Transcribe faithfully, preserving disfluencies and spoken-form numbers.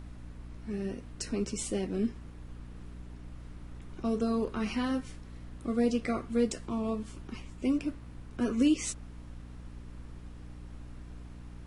uh, twenty-seven. Although I have already got rid of, I think, at least